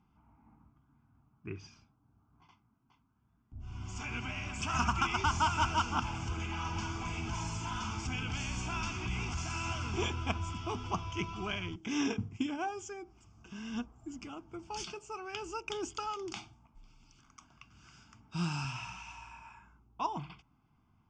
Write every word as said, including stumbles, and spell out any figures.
this. That's no fucking way. He has it. He's got the fucking cerveza cristal. Oh.